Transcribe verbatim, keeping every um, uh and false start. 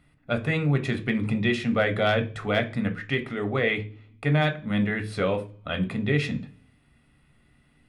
A thing which has been conditioned by God to act in a particular way cannot render itself unconditioned.